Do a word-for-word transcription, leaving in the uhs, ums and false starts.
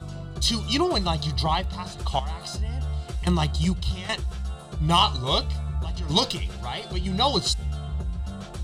to, you know, when like you drive past a car accident and like you can't not look, like you're looking, right? But you know it's